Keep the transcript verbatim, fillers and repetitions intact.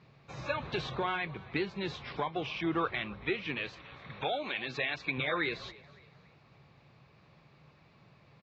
Self-described business troubleshooter and visionist, Bowman is asking area